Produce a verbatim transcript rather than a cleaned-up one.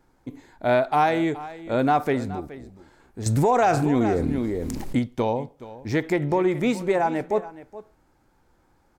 aj na Facebooku. Zdôrazňujem i to, že keď boli vyzbierané pod